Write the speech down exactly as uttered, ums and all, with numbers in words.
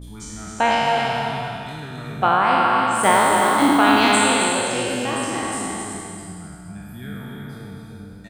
Buy, sell, and finance real estate investments.